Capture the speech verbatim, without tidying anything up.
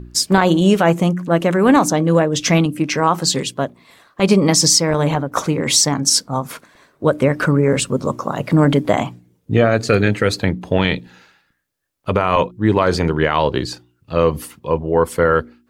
It's naive, I think, like everyone else. I knew I was training future officers, but I didn't necessarily have a clear sense of what their careers would look like, nor did they. Yeah, it's an interesting point about realizing the realities of, of warfare.